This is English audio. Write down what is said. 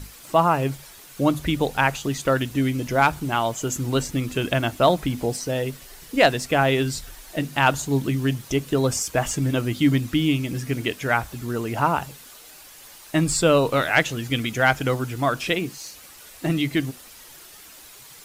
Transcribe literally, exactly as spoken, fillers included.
five, once people actually started doing the draft analysis and listening to N F L people say, yeah, this guy is an absolutely ridiculous specimen of a human being and is going to get drafted really high. And so, or actually he's going to be drafted over Jamar Chase. And you could